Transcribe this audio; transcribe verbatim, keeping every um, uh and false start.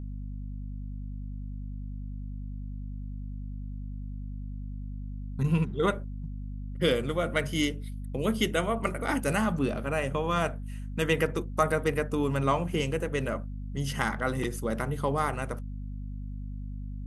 หรือว่าเออหรือว่าบางทีผมก็คิดนะว่ามันก็อาจจะน่าเบื่อก็ได้เพราะว่าในเป็นการ์ตูนตอนการเป็นการ์ตูนมันร้องเพลงก็จะเป็นแบบมีฉากอะไรสวยๆตามที่เขาวาดนะแต่